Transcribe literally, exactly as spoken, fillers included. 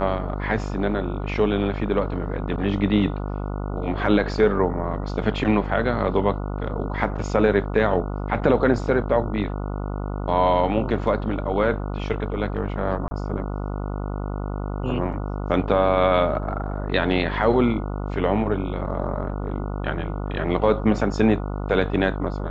حاسس ان انا الشغل اللي انا فيه دلوقتي ما بيقدمليش جديد، ومحلك سر وما بستفادش منه في حاجه يا دوبك، وحتى السالري بتاعه حتى لو كان السالري بتاعه كبير، فممكن في وقت من الاوقات الشركه تقول لك يا باشا مع السلامه. مم. تمام. فانت يعني حاول في العمر ال ال- يعني يعني لغايه مثلا سن الثلاثينات مثلا